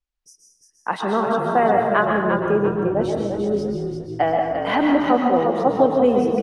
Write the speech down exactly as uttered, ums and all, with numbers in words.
عشان أعرف فعلًا أعمل maintain الconnection آآ أهم خطوة والخطوة الbasic